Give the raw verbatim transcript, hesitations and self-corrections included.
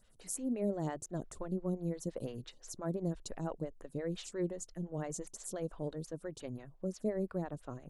To see mere lads not twenty-one years of age, smart enough to outwit the very shrewdest and wisest slaveholders of Virginia, was very gratifying.